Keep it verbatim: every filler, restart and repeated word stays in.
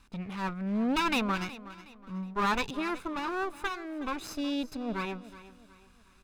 Didn't have no name on it. Brought it here from our old friend Darcy Timgrave.